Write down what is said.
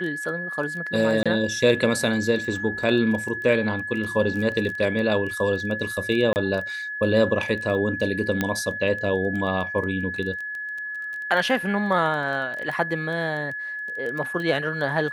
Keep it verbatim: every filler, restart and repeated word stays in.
اللي يستخدم الخوارزميات اللي هم عايزينها؟ آه، شركة مثلا زي الفيسبوك، هل المفروض تعلن عن كل الخوارزميات اللي بتعملها والخوارزميات الخفية، ولا ولا هي براحتها وانت اللي جيت المنصة بتاعتها وهم حرين وكده؟ انا شايف ان هم لحد ما المفروض يعلنوا هل